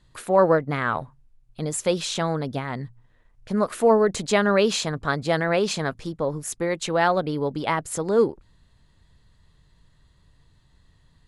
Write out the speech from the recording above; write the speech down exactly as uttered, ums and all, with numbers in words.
forward now, and his face shone again, can look forward to generation upon generation of people whose spirituality will be absolute.